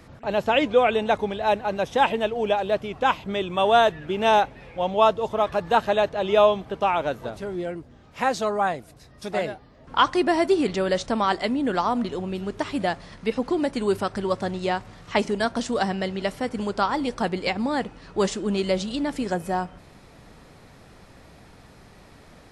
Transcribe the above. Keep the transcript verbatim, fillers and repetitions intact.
أنا سعيد لأعلن لكم الآن أن الشاحنة الأولى التي تحمل مواد بناء ومواد أخرى قد دخلت اليوم قطاع غزة. عقب هذه الجولة اجتمع الأمين العام للأمم المتحدة بحكومة الوفاق الوطنية، حيث ناقشوا أهم الملفات المتعلقة بالإعمار وشؤون اللاجئين في غزة.